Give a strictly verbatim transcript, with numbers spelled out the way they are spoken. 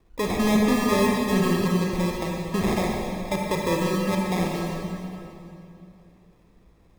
This message was from the newspaper, he said, at the baby's